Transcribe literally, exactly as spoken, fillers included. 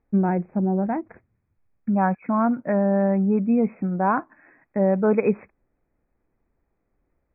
yaşındaydı tam olarak. Yani şu an e, yedi yaşında. E, böyle eski